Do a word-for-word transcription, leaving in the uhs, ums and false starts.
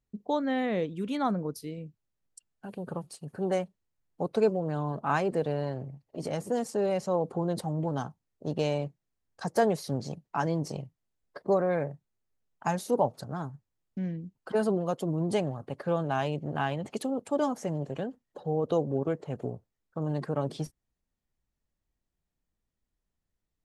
이권을 유린하는 거지. 하긴 그렇지. 근데 어떻게 보면 아이들은 이제 에스엔에스에서 보는 정보나 이게 가짜 뉴스인지 아닌지 그거를 알 수가 없잖아. 음, 그래서 뭔가 좀 문제인 것 같아. 그런 나이, 나이는 특히 초, 초등학생들은 더더욱 모를 테고. 그러면은 그런